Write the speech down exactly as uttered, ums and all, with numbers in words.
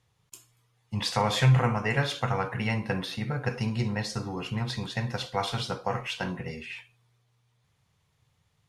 Instal·lacions ramaderes per a la cria intensiva que tinguin més de dues mil cinc-centes places de porcs d'engreix.